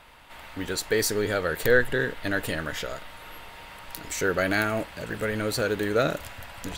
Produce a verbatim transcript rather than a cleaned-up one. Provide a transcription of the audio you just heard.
we just basically have our character and our camera shot. I'm sure by now everybody knows how to do that. There's